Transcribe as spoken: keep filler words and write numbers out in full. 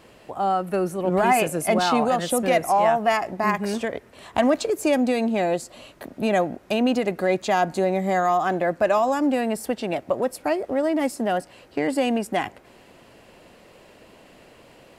of those little right. pieces as and well. She will. And she'll get all yeah. that back mm-hmm. straight. And what you can see I'm doing here is, you know, Amy did a great job doing her hair all under, but all I'm doing is switching it. But what's right, really nice to know is, here's Amy's neck.